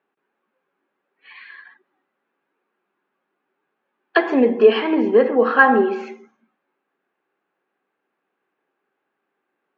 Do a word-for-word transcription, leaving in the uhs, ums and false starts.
Ad tmeddiḥen sdat uxxam-is.